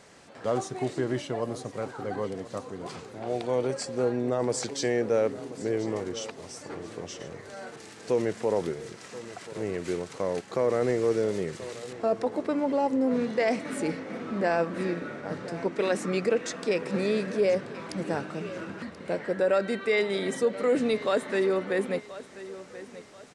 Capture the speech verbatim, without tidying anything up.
Da li se kupuje više u odnosu na prethodne godine? Kako ide to? Mogu reći da nama se čini da ima više posla u prošle. To mi je porobilo. Nije bilo kao, kao ranije godine, nije bilo. Pa kupujemo uglavnom deci. Da, kupila sam igračke, knjige i tako. Tako da roditelji i supružnik ostaju bez nekog.